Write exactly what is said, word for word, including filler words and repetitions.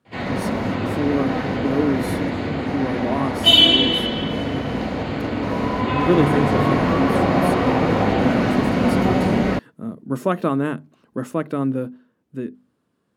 for those who are lost. I'm really thankful for that. Uh, reflect on that. Reflect on the the